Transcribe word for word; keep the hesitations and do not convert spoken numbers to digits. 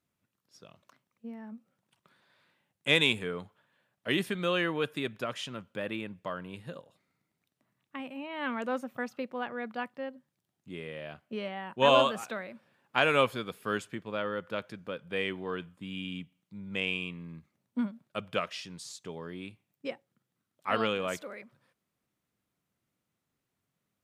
So. Yeah. Anywho, are you familiar with the abduction of Betty and Barney Hill? I am. Are those the first people that were abducted? Yeah. Yeah. Well, I love this story. I, I don't know if they're the first people that were abducted, but they were the main mm-hmm. abduction story. Yeah. I, I really like story.